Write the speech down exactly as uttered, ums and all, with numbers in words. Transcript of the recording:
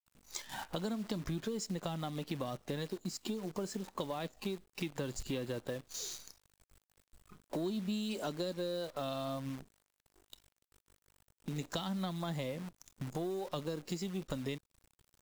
अगर हम कंप्यूटराइज निकाहनामे की बात करें तो इसके ऊपर सिर्फ कवायद के, के दर्ज किया जाता है। कोई भी अगर निकाहनामा है वो अगर किसी भी बंदे